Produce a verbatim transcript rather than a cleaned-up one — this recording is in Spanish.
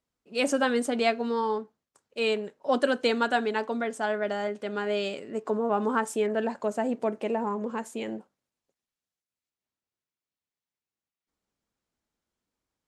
eso también sería como en otro tema también a conversar, ¿verdad? El tema de, de cómo vamos haciendo las cosas y por qué las vamos haciendo.